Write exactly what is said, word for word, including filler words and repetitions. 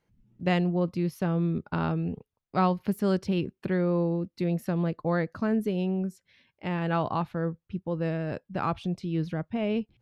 then we'll do some, um, I'll facilitate through doing some like auric cleansings, and I'll offer people the the option to use rapé.